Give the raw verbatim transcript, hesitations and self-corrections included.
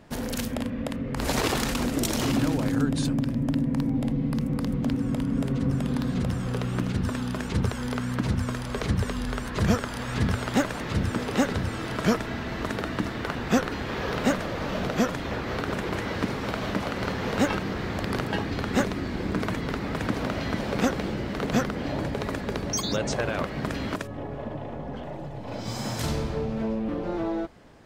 You know I heard something. Let's head out.